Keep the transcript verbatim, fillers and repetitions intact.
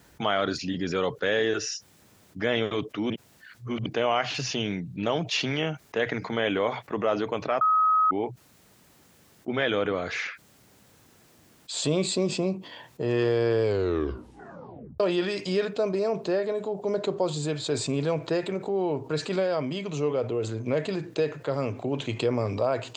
maiores ligas europeias, ganhou tudo. Então eu acho assim, não tinha técnico melhor para o Brasil contratar. O melhor, eu acho. Sim, sim, sim. É... E, ele, e ele também é um técnico, como é que eu posso dizer pra você assim? Ele é um técnico, parece que ele é amigo dos jogadores. Não é aquele técnico carrancudo que quer mandar, que